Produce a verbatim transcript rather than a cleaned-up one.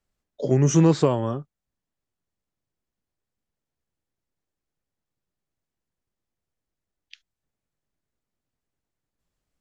Konusu nasıl ama?